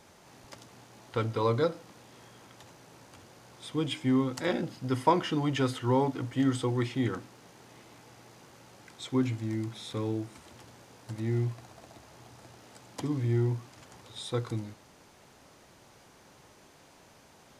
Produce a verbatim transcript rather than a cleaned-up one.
type delegate, switch view, and the function we just wrote appears over here. Switch view, solve view, to view, second.